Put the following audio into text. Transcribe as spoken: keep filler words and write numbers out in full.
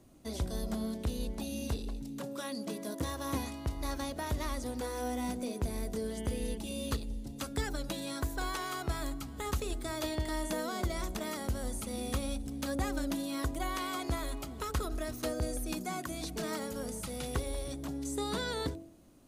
Es como Kitty, Juan Pito Cava, dava y balazo na hora de dar dos triqui. Tocava minha fama pra ficar em casa olhar pra você. Eu dava minha grana pra comprar felicidades pra você.